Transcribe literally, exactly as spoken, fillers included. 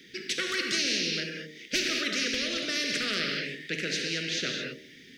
to redeem. He could redeem all of mankind because he himself